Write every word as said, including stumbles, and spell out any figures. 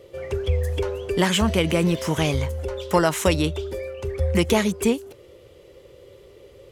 L'argent qu'elles gagnaient pour elles, pour leur foyer. De Carité,